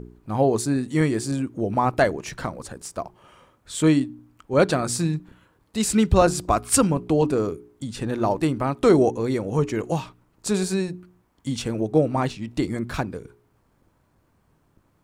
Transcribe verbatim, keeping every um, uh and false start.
然后我是因为也是我妈带我去看，我才知道。所以我要讲的是 ，Disney Plus 把这么多的以前的老电影，把它对我而言，我会觉得哇，这就是以前我跟我妈一起去电影院看的